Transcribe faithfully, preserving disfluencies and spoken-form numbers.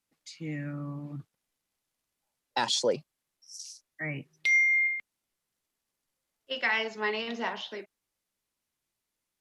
to Ashley. Great. Hey guys, my name is Ashley.